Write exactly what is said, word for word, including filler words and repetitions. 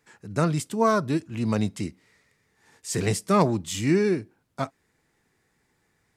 dans l'histoire de l'humanité. C'est l'instant où Dieu a